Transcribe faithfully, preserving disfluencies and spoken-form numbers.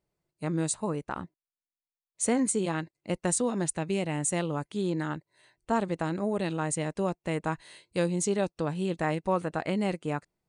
ja myös hoitaa. Sen sijaan, että Suomesta viedään sellua Kiinaan, tarvitaan uudenlaisia tuotteita, joihin sidottua hiiltä ei polteta energiaksi.